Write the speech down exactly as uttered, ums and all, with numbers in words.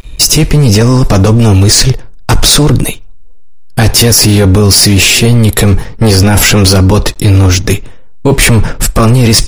степени делала подобную мысль абсурдной. Отец ее был священником, не знавшим забот и нужды. В общем, вполне респектабельным